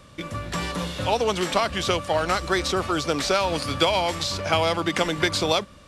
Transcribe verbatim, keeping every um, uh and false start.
All the ones we've talked to so far, not great surfers themselves. The dogs, however, becoming big celebrities.